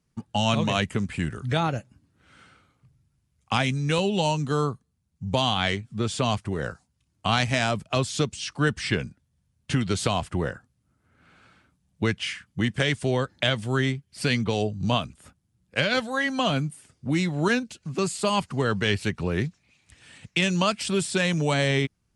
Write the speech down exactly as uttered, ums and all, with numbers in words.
on okay. my computer. Got it. I no longer buy the software. I have a subscription to the software, which we pay for every single month. Every month, we rent the software, basically, in much the same way